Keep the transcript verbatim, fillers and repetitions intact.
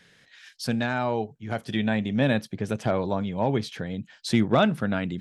So now you have to do ninety minutes because that's how long you always train. So you run for ninety